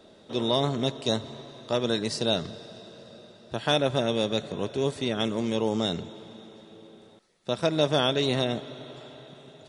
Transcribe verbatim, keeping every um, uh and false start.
عبد الله مكة قبل الإسلام فحالف أبا بكر وتوفي عن أم رومان فخلف عليها